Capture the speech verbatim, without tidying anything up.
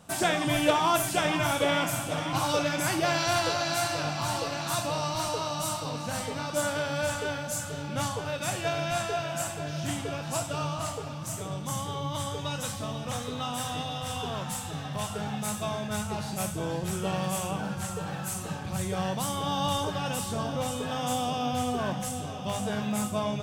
Sen mi ya Zeynep'e alemeye Aba Zeynep'e Naibeye Şiir Khada Yaman ve Resulallah Qaim maqam Esadullah Yaman ve Resulallah Qaim maqam